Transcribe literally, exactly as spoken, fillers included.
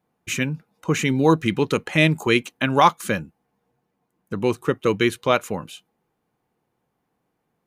pushing more people to Panquake and Rockfin. They're both crypto-based platforms.